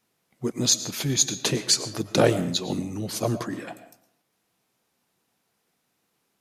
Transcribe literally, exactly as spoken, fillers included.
Witnessed the first attacks of the Danes on Northumbria.